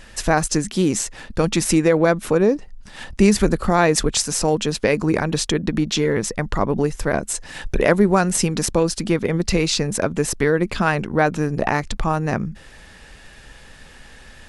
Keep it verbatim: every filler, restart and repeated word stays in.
as fast as geese. Don't you see they're web-footed? These were the cries which the soldiers vaguely understood to be jeers and probably threats, but every one seemed disposed to give imitations of this spirited kind rather than to act upon them.